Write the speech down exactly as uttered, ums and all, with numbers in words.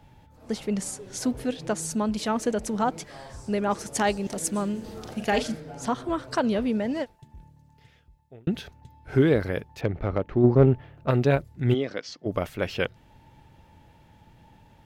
Ich finde es super, dass man die Chance dazu hat und eben auch zu zeigen, dass man die gleichen Sachen machen kann, ja, wie Männer. Und höhere Temperaturen an der Meeresoberfläche.